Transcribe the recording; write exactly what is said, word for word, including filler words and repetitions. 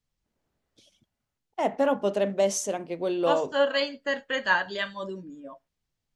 Eh, però potrebbe essere anche quello. Posso reinterpretarli a modo mio.